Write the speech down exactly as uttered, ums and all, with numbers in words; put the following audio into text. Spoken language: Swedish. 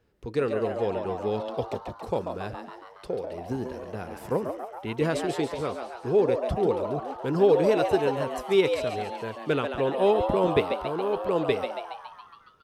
På grund av de valen du har valt och att du kommer ta dig vidare därifrån. Det är det här som är så intressant. Nu har du ett tålamod, men har du hela tiden den här tveksamheten mellan plan A och plan B, plan A och plan B.